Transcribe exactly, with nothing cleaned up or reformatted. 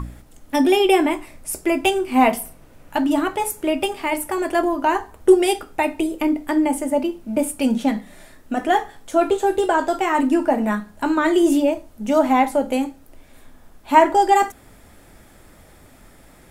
अगले इडियम है splitting hairs. अब यहाँ पे स्प्लिटिंग हेयर्स का मतलब होगा टू मेक पेटी एंड अननेसेसरी डिस्टिंक्शन, मतलब छोटी छोटी बातों पे आर्ग्यू करना। अब मान लीजिए जो हेयर्स होते हैं, हेयर को अगर आप